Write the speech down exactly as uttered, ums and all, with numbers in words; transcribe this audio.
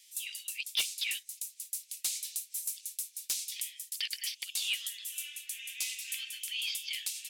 його відчуття. Так несподівано, коли листя